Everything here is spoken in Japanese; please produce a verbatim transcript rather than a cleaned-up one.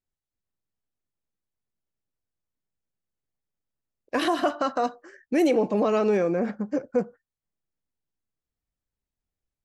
あははは目にも止まらぬよね。